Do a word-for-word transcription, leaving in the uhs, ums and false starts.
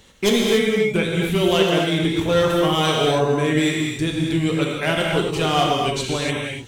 Anything that you feel like I need to clarify or maybe didn't do an adequate job of explaining,